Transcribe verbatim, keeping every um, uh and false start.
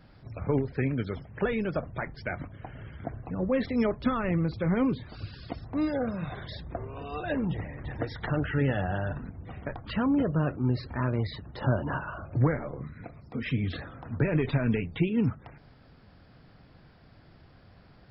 The whole thing is as plain as a pikestaff. You're wasting your time, Mister Holmes. Oh, splendid. This country air. Uh, tell me about Miss Alice Turner. Well, she's barely turned eighteen.